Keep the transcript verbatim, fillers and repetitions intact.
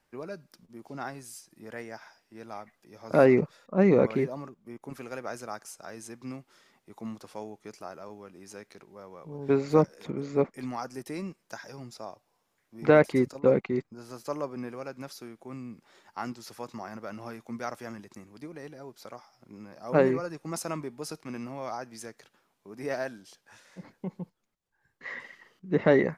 الولد بيكون عايز يريح يلعب يهزر. ايوه ايوه وولي اكيد. الأمر بيكون في الغالب عايز العكس، عايز ابنه يكون متفوق يطلع الأول يذاكر و و و بالظبط بالظبط. فالمعادلتين تحقيقهم صعب. ده اكيد ده بتتطلب اكيد. بتتطلب ان الولد نفسه يكون عنده صفات معينة بقى ان هو يكون بيعرف يعمل الاتنين، ودي قليلة قوي بصراحة. إن- او ان ايوه. الولد يكون مثلا بيتبسط من ان هو قاعد بيذاكر، ودي اقل. دي حقيقة.